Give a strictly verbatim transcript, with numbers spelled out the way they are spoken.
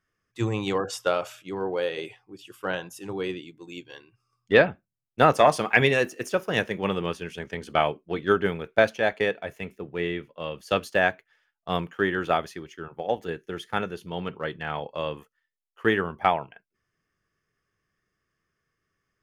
doing your stuff your way with your friends in a way that you believe in. Yeah. No, it's awesome. I mean, it's it's definitely, I think, one of the most interesting things about what you're doing with Best Jacket. I think the wave of Substack um, creators, obviously, which you're involved in, there's kind of this moment right now of creator empowerment.